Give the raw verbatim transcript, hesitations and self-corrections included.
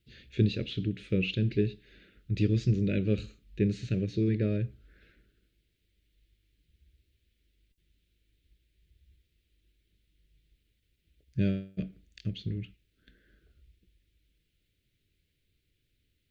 Finde ich absolut verständlich. Und die Russen sind einfach, denen ist es einfach so egal. Ja, absolut.